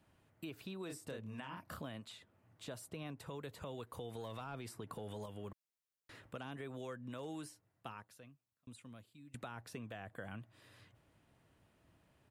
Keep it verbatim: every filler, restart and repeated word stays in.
if he was to not clinch, just stand toe-to-toe with Kovalev, obviously Kovalev would win. But Andre Ward knows boxing, comes from a huge boxing background.